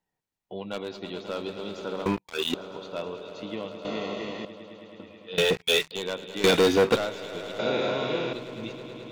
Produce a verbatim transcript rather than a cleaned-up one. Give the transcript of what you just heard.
Una vez que yo estaba viendo Instagram, ahí acostado en el sillón, eh, me llega, llega desde atrás y me quita